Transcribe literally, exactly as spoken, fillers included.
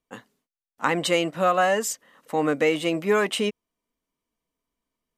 I'm Jane Perlez, former Beijing bureau chief.